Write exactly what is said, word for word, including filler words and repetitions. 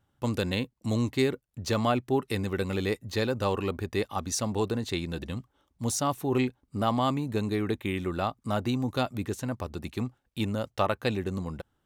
ഒപ്പം തന്നെ മുംഗേർ, ജമാൽപൂർ എന്നിവിടങ്ങളിലെ ജലദൗർലഭ്യത്തെ അഭിസംബോധന ചെയ്യുന്നതിനും മുസാഫൂറിൽ നമാമി ഗംഗയുടെ കീഴിലുള്ള നദീമുഖ വികസന പദ്ധതിക്കും ഇന്ന് തറക്കല്ലിടുന്നുമുണ്ട്.